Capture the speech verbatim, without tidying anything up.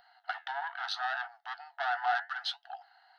I do as I am bidden by my principal.